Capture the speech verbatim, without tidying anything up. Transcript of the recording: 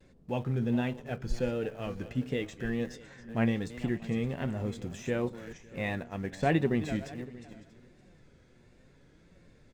Welcome to the ninth episode of the P K Experience. My name is Peter King. I'm the host of the show, and I'm excited to bring to you today.